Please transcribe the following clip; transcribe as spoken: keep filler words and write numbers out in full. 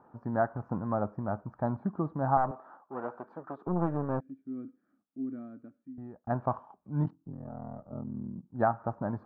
Sie merken es dann immer, dass sie meistens keinen Zyklus mehr haben oder dass der Zyklus unregelmäßig wird oder dass sie einfach nicht mehr, ähm, ja, dass sie eigentlich